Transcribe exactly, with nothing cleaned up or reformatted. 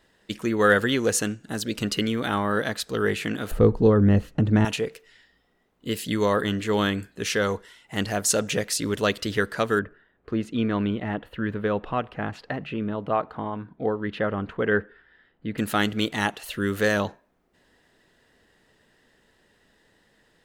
weekly wherever you listen as we continue our exploration of folklore, myth, and magic. If you are enjoying the show and have subjects you would like to hear covered, please email me at throughtheveilpodcast at gmail dot com or reach out on Twitter. You can find me at throughveil.